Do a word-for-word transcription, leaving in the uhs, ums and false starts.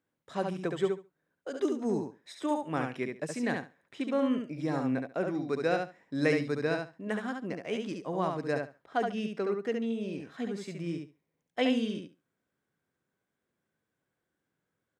ꯐꯥꯒꯤ ꯇꯧꯖꯧ, ꯑꯗꯨꯕꯨ stock market ꯑꯁꯤꯅ ꯐꯤꯚꯝ ꯌꯥꯝꯅ ꯑꯔꯨꯕꯗ ꯂꯩꯕꯗ ꯅꯍꯥꯛꯅ ꯑꯩꯒꯤ ꯑꯋꯥꯕꯗ ꯐꯥꯒꯤ ꯇꯧꯔꯛꯀꯅꯤ ꯍꯥꯏꯕꯁꯤꯗꯤ ꯑꯩ